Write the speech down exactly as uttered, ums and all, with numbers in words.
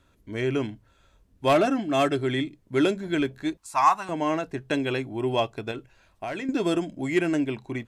மேலும் வளரும் நாடுகளில் விலங்குகளுக்கு சாதகமான திட்டங்களை உருவாக்குதல், அழிந்து வரும் உயிரினங்கள் குறித்து